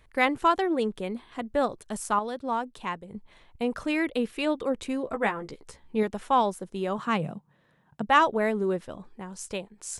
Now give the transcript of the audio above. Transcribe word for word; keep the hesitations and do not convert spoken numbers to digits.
Grandfather Lincoln had built a solid log cabin and cleared a field or two around it near the falls of the Ohio, about where Louisville now stands.